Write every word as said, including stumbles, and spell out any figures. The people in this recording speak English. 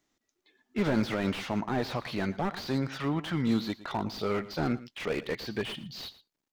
Events range from ice hockey and boxing through to music concerts and trade exhibitions.